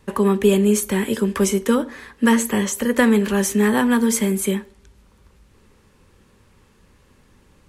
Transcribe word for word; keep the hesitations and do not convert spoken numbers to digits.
Com a pianista i compositor, va estar estretament relacionada amb la docència.